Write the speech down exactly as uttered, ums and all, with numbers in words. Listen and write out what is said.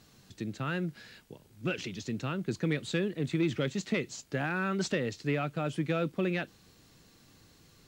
Just in time, well, virtually just in time, because coming up soon, M T V's Greatest Hits. Down the stairs to the archives we go, pulling out